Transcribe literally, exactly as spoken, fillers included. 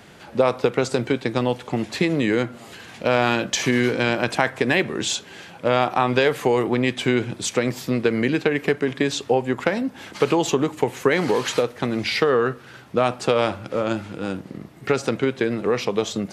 that uh, President Putin cannot continue uh, to uh, attack neighbors. Uh, and therefore, we need to strengthen the military capabilities of Ukraine, but also look for frameworks that can ensure that uh, uh, uh, President Putin, Russia, doesn't